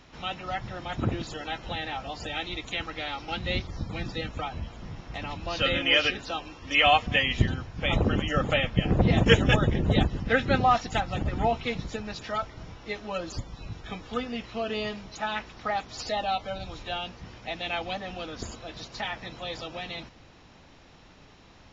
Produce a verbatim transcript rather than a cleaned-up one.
my director and my producer, and I plan out. I'll say I need a camera guy on Monday, Wednesday, and Friday. And on Monday, so then the we'll other, shoot something. The off days, you're you're a fab guy. Yeah, you're working. Yeah, there's been lots of times like the roll cage that's in this truck. It was completely put in, tacked, prepped, set up, everything was done, and then I went in with a I just tacked in place. I went in.